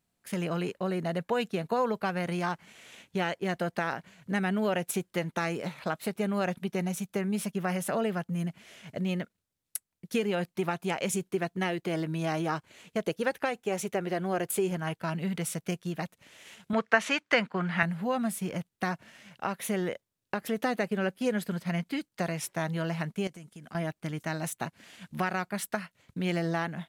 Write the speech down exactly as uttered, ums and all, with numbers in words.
Akseli oli, oli näiden poikien koulukaveri ja, ja, ja tota, nämä nuoret sitten tai lapset ja nuoret, miten ne sitten missäkin vaiheessa olivat, niin, niin kirjoittivat ja esittivät näytelmiä ja, ja tekivät kaikkea sitä, mitä nuoret siihen aikaan yhdessä tekivät. Mutta sitten kun hän huomasi, että Aksel, Akseli taitaakin olla kiinnostunut hänen tyttärestään, jolle hän tietenkin ajatteli tällaista varakasta, mielellään